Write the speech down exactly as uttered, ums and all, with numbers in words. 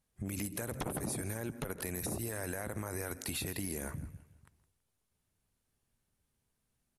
Militar profesional, pertenecía al arma de artillería.